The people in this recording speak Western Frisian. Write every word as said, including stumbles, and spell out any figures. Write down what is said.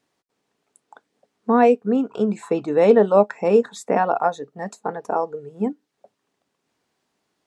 Mei ik myn yndividuele lok heger stelle as it nut fan it algemien?